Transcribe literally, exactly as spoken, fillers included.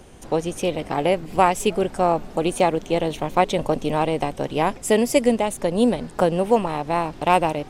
Dispoziții legale. Vă asigur că Poliția Rutieră își va face în continuare datoria, să nu se gândească nimeni că nu vom mai avea radare